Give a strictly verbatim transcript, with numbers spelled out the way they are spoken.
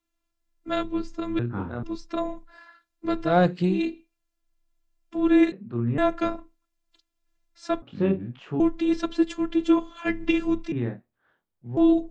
मैं पूछता हूँ, बिल्कुल हाँ मैं पूछता हूँ, बता कि पूरे दुनिया का सबसे हम्म छोटी सबसे छोटी जो हड्डी होती है वो